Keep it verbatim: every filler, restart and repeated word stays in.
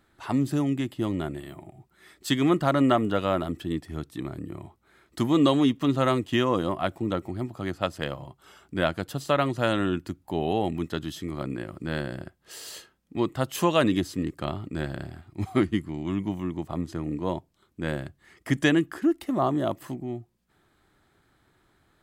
밤새운 게 기억나네요. 지금은 다른 남자가 남편이 되었지만요. 두 분 너무 이쁜 사랑 귀여워요. 알콩달콩 행복하게 사세요. 네, 아까 첫사랑 사연을 듣고 문자 주신 것 같네요. 네, 뭐 다 추억 아니겠습니까? 네, 이거 울고불고 밤새운 거. 네, 그때는 그렇게 마음이 아프고